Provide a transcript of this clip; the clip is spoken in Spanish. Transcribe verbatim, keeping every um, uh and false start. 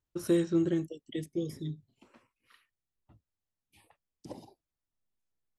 doce es un treinta y tres doce.